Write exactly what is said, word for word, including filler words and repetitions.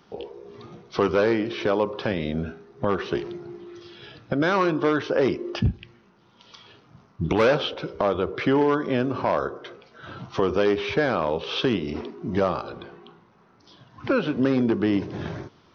for they shall obtain mercy. And now in verse eight, blessed are the pure in heart, for they shall see God. What does it mean to be